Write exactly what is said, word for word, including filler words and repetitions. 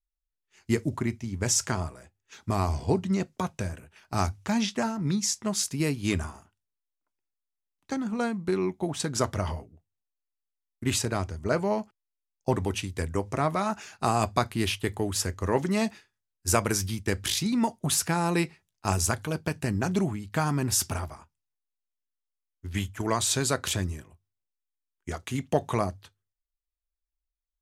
Je ukrytý ve skále, má hodně pater a každá místnost je jiná. Tenhle byl kousek za Prahou. Když se dáte vlevo, odbočíte doprava a pak ještě kousek rovně, zabrzdíte přímo u skály a zaklepete na druhý kámen zprava. Vítula se zakřenil. Jaký poklad?